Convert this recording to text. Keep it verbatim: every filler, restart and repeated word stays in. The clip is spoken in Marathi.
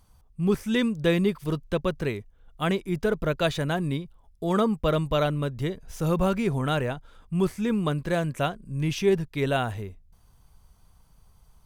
मुस्लिम दैनिक वृत्तपत्रे आणि इतर प्रकाशनांनी ओणम परंपरांमध्ये सहभागी होणाऱ्या मुस्लिम मंत्र्यांचा निषेध केला आहे.